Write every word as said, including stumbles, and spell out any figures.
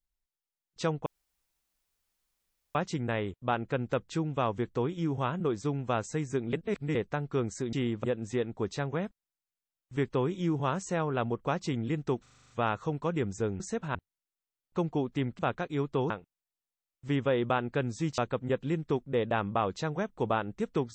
Trong quá trình này, bạn cần tập trung vào việc tối ưu hóa nội dung và xây dựng liên kết để tăng cường sự trì và nhận diện của trang web. Việc tối ưu hóa ét e o là một quá trình liên tục và không có điểm dừng, xếp hạng, công cụ tìm kiếm và các yếu tố hạng. Vì vậy bạn cần duy trì và cập nhật liên tục để đảm bảo trang web của bạn tiếp tục